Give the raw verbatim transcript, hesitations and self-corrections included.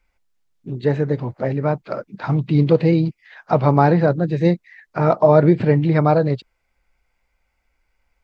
जैसे देखो पहली बात अ, हम तीन तो थे ही. अब हमारे साथ ना जैसे अ, और भी फ्रेंडली हमारा नेचर